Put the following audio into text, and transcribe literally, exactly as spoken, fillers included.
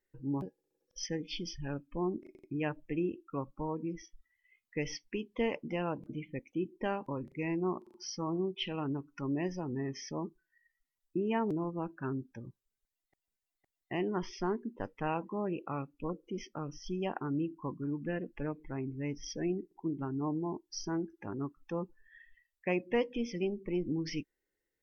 Serĉis helpon, ja pli klopodis, ke spite de la difektita orgeno sonu ĉe la noktomeza meso iam nova kanto. En la sankta tago li alportis al sia amiko Gruber proprajn versojn kun la nomo Sankta Nokto kaj petis lin pri muziko.